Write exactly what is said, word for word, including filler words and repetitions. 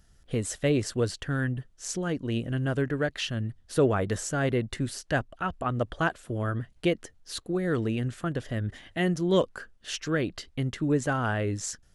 His face was turned slightly in another direction, so I decided to step up on the platform, get squarely in front of him, and look straight into his eyes.